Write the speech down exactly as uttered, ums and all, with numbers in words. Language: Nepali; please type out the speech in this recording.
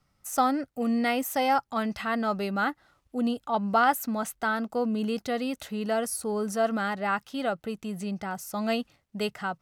सन् उन्नाइस सय अन्ठानब्बेमा उनी अब्बास मस्तानको मिलिटरी थ्रिलर सोल्जरमा राखी र प्रीति जिन्टासँगै देखा